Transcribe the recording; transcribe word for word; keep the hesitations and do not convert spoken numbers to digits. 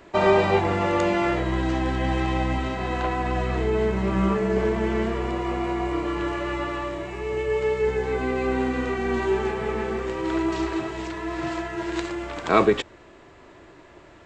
I'll be